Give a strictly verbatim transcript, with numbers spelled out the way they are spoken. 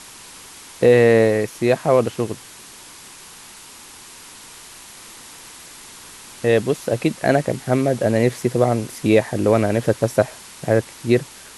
آه سياحة ولا شغل؟ آه بص، اكيد انا كمحمد انا نفسي طبعا سياحة، اللي هو انا نفسي اتفسح في حاجات كتير،